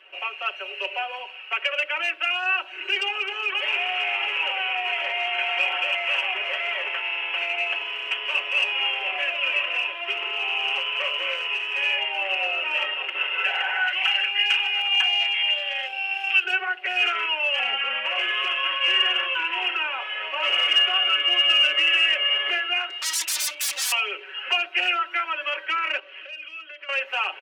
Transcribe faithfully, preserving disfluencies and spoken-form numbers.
Falta, segundo palo, saqueo de cabeza y gol, gol, gol. ¡Gol de Vaquero! Vaquero acaba de marcar el gol de cabeza.